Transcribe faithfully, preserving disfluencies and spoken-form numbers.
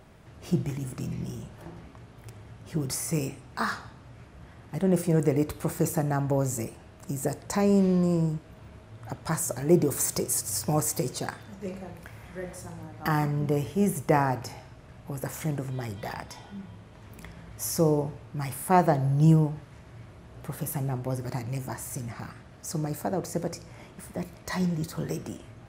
he believed in me. He would say, ah, I don't know if you know the late Professor Namboze. He's a tiny, a, person, a lady of sta small stature. I think I've read somewhere about And uh, his dad was a friend of my dad. Mm. So my father knew Professor Namboze, but I'd never seen her. So my father would say, but if that tiny little lady